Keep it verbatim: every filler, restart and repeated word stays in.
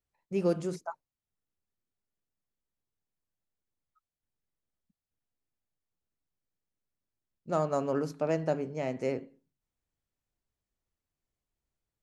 Dico giusta? No, no, non lo spaventa per niente.